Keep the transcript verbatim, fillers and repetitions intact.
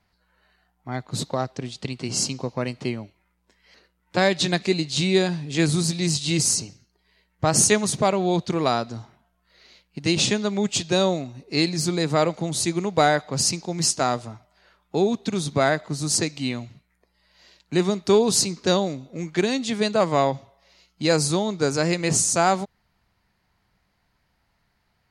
Marcos quatro, de trinta e cinco a quarenta e um. Tarde naquele dia, Jesus lhes disse: passemos para o outro lado. E deixando a multidão, eles o levaram consigo no barco, assim como estava. Outros barcos o seguiam. Levantou-se então um grande vendaval, e as ondas arremessavam